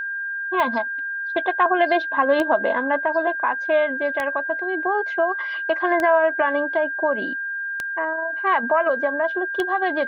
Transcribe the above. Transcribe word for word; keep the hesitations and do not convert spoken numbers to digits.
হ্যাঁ, হ্যাঁ, সেটা তাহলে বেশ ভালোই হবে। আমরা তাহলে কাছের যেটার কথা তুমি বলছো এখানে যাওয়ার প্ল্যানিংটাই করি। আহ হ্যাঁ, বলো যে আমরা আসলে কিভাবে যেতে